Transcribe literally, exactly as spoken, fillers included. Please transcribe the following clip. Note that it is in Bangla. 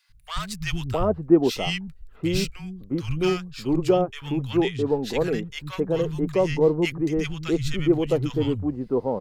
পাঁচ দেবতা পাঁচ দেবতা শিব, বিষ্ণু, দুর্গা, সূর্য এবং গণেশ সেখানে একক গর্ভগৃহে একটি দেবতা হিসেবে পূজিত হন।